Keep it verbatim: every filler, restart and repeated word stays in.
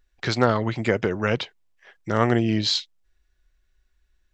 because now we can get a bit of red. Now I'm going to use